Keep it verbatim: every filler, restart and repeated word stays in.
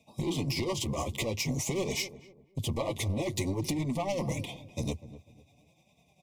isn't just about catching fish. It's about connecting with the environment and the